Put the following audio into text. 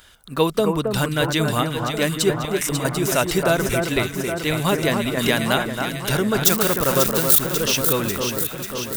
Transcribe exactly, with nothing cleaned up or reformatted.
गौतम बुद्धांना जेव्हा त्यांचे समाजी साथीदार भेटले तेव्हा त्यांनी त्यांना धर्मचक्र प्रवर्तन सूत्र शिकवले।